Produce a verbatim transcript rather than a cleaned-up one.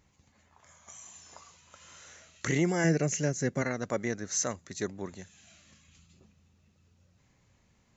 прямая трансляция парада победы в санкт петербурге